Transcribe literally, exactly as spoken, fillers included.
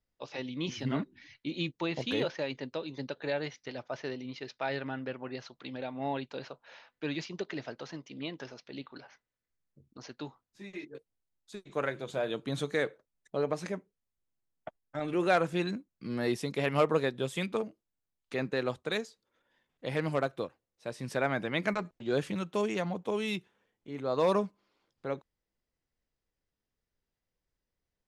o sea, el inicio, Ujú. ¿no? Y, y pues Ok. sí, o sea, intentó, intentó crear este, la fase del inicio de Spider-Man, ver morir a su primer amor y todo eso, pero yo siento que le faltó sentimiento a esas películas, no sé tú. Sí, sí, correcto. O sea, yo pienso que lo que pasa es que Andrew Garfield me dicen que es el mejor porque yo siento que entre los tres es el mejor actor. O sea, sinceramente, me encanta. Yo defiendo a Toby, amo a Toby y lo adoro. Pero